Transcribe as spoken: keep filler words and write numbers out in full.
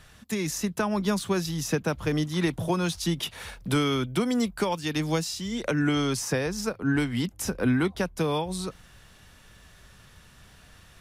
C'est à Enghien-Soisy cet après-midi. Les pronostics de Dominique Cordier, les voici: le seize, le huit, le quatorze...